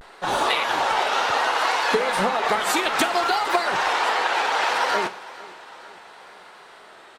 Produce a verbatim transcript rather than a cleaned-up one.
Here's Hook. Garcia doubled over.